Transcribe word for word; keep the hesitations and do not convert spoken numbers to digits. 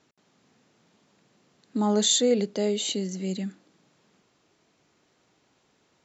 малыши и летающие звери